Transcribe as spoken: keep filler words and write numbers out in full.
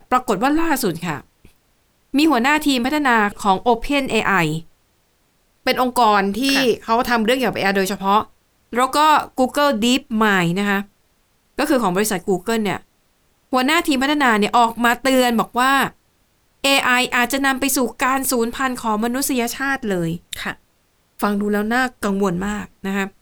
ปรากฏว่าล่าสุดค่ะมีหัวหน้าทีมพัฒนาของ OpenAI เป็นองค์กรที่เขาทำเรื่องเกี่ยวกับ เอ ไอ โดยเฉพาะแล้วก็ Google DeepMind นะคะก็คือของบริษัท Google เนี่ยหัวหน้าทีมพัฒนาเนี่ยออกมาเตือนบอกว่า เอ ไอ อาจจะนำไปสู่การสูญพันธุ์ของมนุษยชาติเลยค่ะฟังดูแล้วน่ากังวลมากนะคะ